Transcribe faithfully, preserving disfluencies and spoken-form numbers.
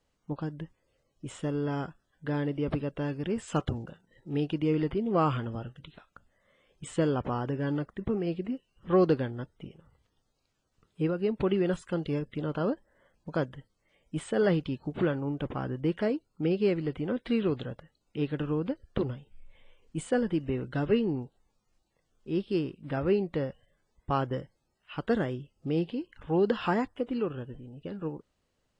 මොකද්ද? ඉස්සල්ලා ගානේදී අපි කතා කරේ සතුන් ගන්න. මේකෙදී ඇවිල්ලා තියෙන වාහන වර්ග ටිකක්. ඉස්සල්ලා පාද ගන්නක් තිබ්බ මේකෙදී රෝද ගන්නක් තියෙනවා. ඒ වගේම පොඩි වෙනස්කම් ටිකක් තියෙනවා තව. මොකද්ද? ඉස්සල්ලා හිටියේ කුකුලන් උන්ට පාද දෙකයි. මේකේ ඇවිල්ලා තියෙනවා ත්‍රිරෝද රථ. ඒකට රෝද තුනයි. ඉස්සල්ලා තිබ්බේ ගවයින් ඒකේ ගවයින්ට පාද හතරයි. මේකේ රෝද හයක් ඇති ලොරි රථ තියෙනවා. කියන්නේ